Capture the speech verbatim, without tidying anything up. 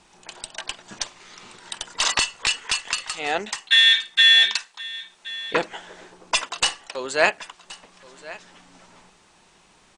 Hand. Hand. Yep. What was that? What was that?